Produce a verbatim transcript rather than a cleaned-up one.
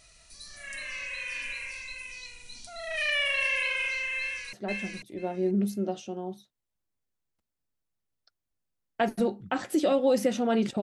Es bleibt schon nichts über. Wir nutzen das schon aus. Also achtzig Euro ist ja schon mal die Top.